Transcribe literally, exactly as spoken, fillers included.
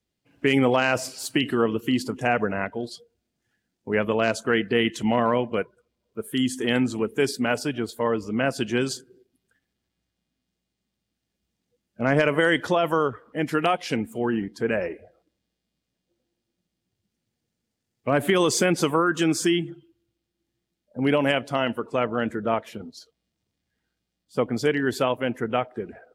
Being the last speaker of the Feast of Tabernacles, we have the last great day tomorrow, but the feast ends with this message as far as the messages. And I had a very clever introduction for you today. But I feel a sense of urgency, and we don't have time for clever introductions. So consider yourself introducted